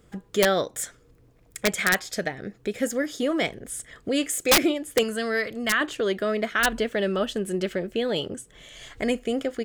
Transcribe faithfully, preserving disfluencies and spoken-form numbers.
guilt attached to them because we're humans. We experience things and we're naturally going to have different emotions and different feelings. And I think if we